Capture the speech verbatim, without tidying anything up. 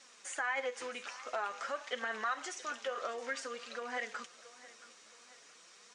side, it's already uh, cooked, and my mom just flipped it over so we can go ahead and cook